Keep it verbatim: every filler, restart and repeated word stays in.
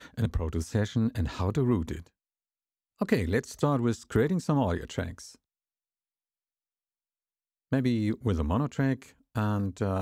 in a Pro Tools session and how to route it. Okay, let's start with creating some audio tracks. Maybe with a mono track and uh,